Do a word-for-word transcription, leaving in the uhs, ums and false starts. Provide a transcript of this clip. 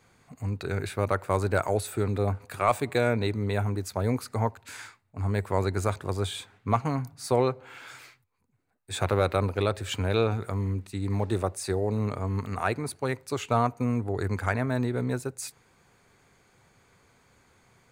Und äh, ich war da quasi der ausführende Grafiker. Neben mir haben die zwei Jungs gehockt und haben mir quasi gesagt, was ich machen soll. Ich hatte aber dann relativ schnell ähm, die Motivation, ähm, ein eigenes Projekt zu starten, wo eben keiner mehr neben mir sitzt.